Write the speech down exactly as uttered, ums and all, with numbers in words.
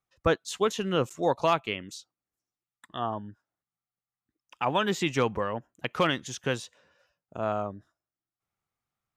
But switching to the four o'clock games, um, I wanted to see Joe Burrow. I couldn't just because um,